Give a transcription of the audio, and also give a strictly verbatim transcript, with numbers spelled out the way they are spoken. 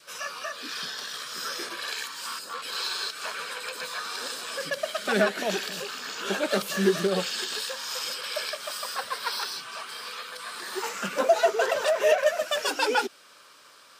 Pourquoi t'as filé dehors?